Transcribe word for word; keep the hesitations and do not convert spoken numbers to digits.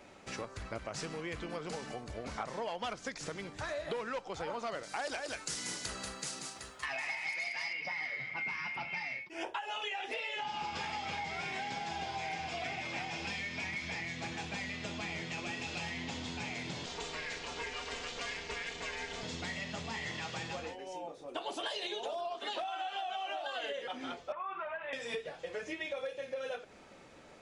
La pasé muy bien, estuve en una con, con, con arroba Omar Sex también. Dos locos ahí, vamos a ver. Adelante, adelante. Estamos al aire, YouTube. No, no, no, no, no. Estamos al aire. Específicamente el tema de la